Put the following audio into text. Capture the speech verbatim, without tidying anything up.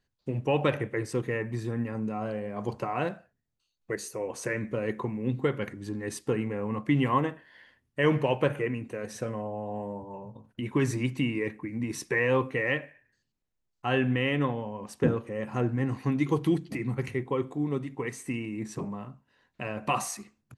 Un po' perché penso che bisogna andare a votare, questo sempre e comunque perché bisogna esprimere un'opinione, e un po' perché mi interessano i quesiti e quindi spero che almeno, spero che almeno, non dico tutti, ma che qualcuno di questi, insomma, eh, passi.